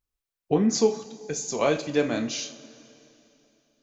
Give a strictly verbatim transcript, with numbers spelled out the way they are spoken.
Unzucht ist so alt wie der Mensch.